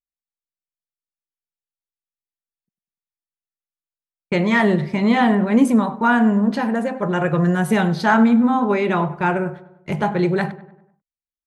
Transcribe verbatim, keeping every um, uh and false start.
Genial, genial, buenísimo. Juan, muchas gracias por la recomendación. Ya mismo voy a ir a buscar estas películas